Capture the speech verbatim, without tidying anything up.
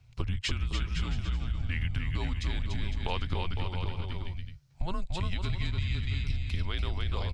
పరీక్ష రిజల్ట్స్ నెగటివ్గా వచ్చాయని బాధగా ఉంది. మనం చేయగలిగేది ఇంకేమైనా